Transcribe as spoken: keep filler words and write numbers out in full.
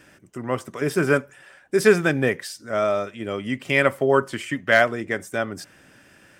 through most of the. This isn't this isn't the Knicks. Uh, you know, you can't afford to shoot badly against them and